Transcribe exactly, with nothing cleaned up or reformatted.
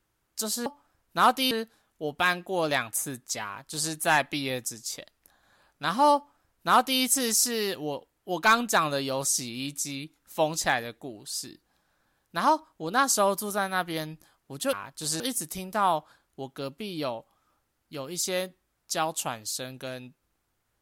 就是，然后第一次我搬过两次家，就是在毕业之前，然后，然后第一次是我我刚讲的有洗衣机封起来的故事，然后我那时候住在那边，我就就是一直听到我隔壁有有一些娇喘声跟